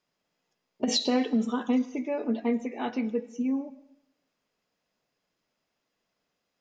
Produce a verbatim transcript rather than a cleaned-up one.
Es stellt unsere einzige und einzigartige Beziehung